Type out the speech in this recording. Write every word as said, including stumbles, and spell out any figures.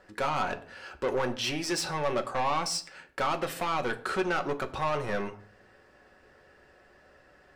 God. But when Jesus hung on the cross, God the Father could not look upon him